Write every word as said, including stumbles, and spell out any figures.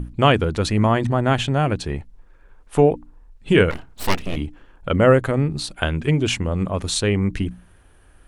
Neither does he mind my nationality. For here, said he, Americans and Englishmen are the same people.